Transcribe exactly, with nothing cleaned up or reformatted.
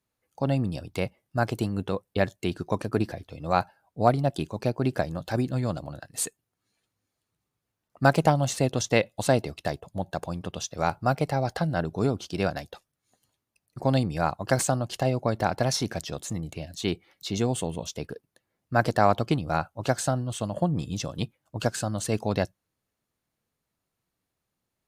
この意味において、マーケティングとやっていく顧客理解というのは、終わりなき顧客理解の旅のようなものなんです。マーケターの姿勢として押さえておきたいと思ったポイントとしては、マーケターは単なる御用聞きではないと。この意味は、お客さんの期待を超えた新しい価値を常に提案し、市場を創造していく。マーケターは時には、お客さんのその本人以上に、お客さんの成功であって、